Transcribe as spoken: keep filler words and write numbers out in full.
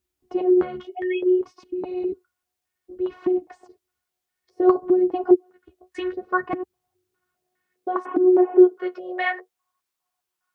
damage really needs to be fixed. So what do you think a lot of people seem to forget? Last time I moved the demon.